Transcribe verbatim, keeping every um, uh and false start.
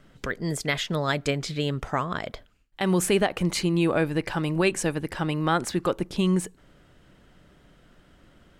Britain's national identity and pride. And we'll see that continue over the coming weeks, over the coming months. We've got the King's